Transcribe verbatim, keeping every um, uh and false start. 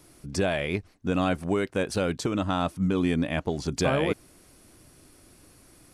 day, then I've worked that, so two and a half million apples a day.